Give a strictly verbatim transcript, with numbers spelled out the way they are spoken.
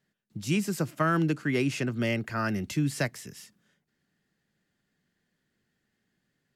Jesus affirmed the creation of mankind in two sexes.